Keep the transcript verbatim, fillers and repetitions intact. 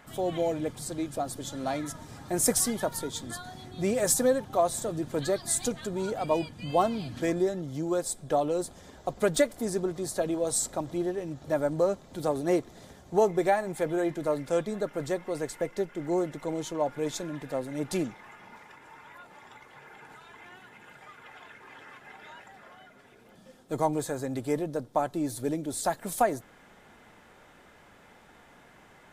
four more electricity transmission lines and sixteen substations. The estimated cost of the project stood to be about one billion U S dollars. A project feasibility study was completed in November two thousand eight. Work began in February two thousand thirteen. The project was expected to go into commercial operation in two thousand eighteen. The Congress has indicated that the party is willing to sacrifice